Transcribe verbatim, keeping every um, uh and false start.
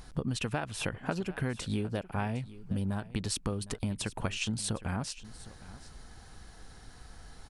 But Mister Vavasor, has it occurred to you that I may not be disposed to answer questions so asked?